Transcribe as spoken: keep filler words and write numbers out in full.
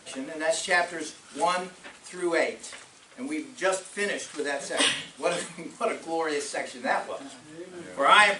And that's chapters one through eight. And we've just finished with that section. What a, what a glorious section that was. For I am